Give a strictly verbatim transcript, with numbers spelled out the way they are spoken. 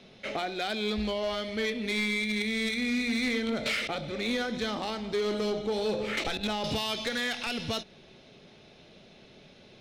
अलल मोमिनीन। दुनिया जहान दे लोगो अल्लाह पाक ने अलबत्ता